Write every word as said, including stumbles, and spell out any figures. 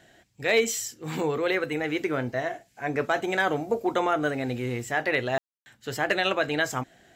Guys ஒரு வழியாக பார்த்தீங்கன்னா வீட்டுக்கு வந்துட்டேன். அங்கே பார்த்தீங்கன்னா ரொம்ப கூட்டமாக இருந்ததுங்க இன்றைக்கி சாட்டர்டேல. ஸோ சாட்டர்டேல பார்த்தீங்கன்னா